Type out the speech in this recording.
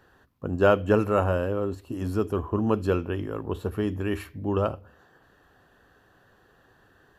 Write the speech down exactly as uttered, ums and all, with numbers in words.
पंजाब जल रहा है और उसकी इज़्ज़त और हुर्मत जल रही है, और वो सफ़ेद रेश बूढ़ा